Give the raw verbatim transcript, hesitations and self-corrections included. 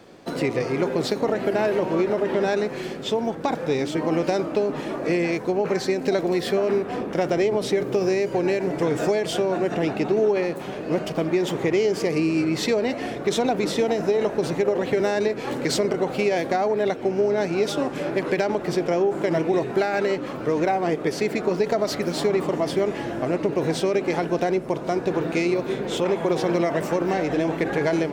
Chile. Y los consejos regionales, los gobiernos regionales, somos parte de eso y por lo tanto, eh, como presidente de la comisión, trataremos, ¿cierto?, de poner nuestros esfuerzos, nuestras inquietudes, nuestras también sugerencias y visiones, que son las visiones de los consejeros regionales, que son recogidas de cada una de las comunas y eso esperamos que se traduzca en algunos planes, programas específicos de capacitación y formación a nuestros profesores, que es algo tan importante porque ellos son el corazón de la reforma y tenemos que entregarles